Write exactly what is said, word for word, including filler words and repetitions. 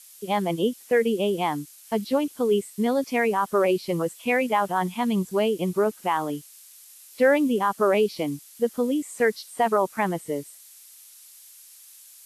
p m and eight thirty a m A joint police-military operation was carried out on Hemmings Way in Brook Valley. During the operation, the police searched several premises.